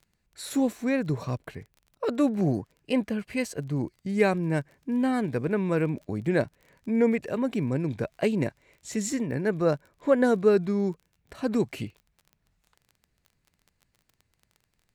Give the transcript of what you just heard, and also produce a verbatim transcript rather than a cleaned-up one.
Software ꯑꯗꯨ ꯍꯥꯞꯈ꯭ꯔꯦ, ꯑꯗꯨꯕꯨ interface ꯑꯗꯨ ꯌꯥꯝꯅ ꯅꯥꯟꯗꯕꯅ ꯃꯔꯝ ꯑꯣꯏꯗꯨꯅ ꯅꯨꯃꯤꯠ ꯑꯃꯒꯤ ꯃꯅꯨꯡꯗ ꯑꯩꯅ ꯁꯤꯖꯤꯟꯅꯅꯕ ꯍꯣꯠꯅꯕꯗꯨ ꯊꯥꯗꯣꯛꯈꯤ꯫